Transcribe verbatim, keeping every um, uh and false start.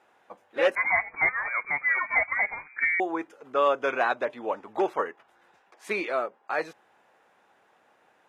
Let's go with the, the rap that you want to. Go for it. See, uh, I just...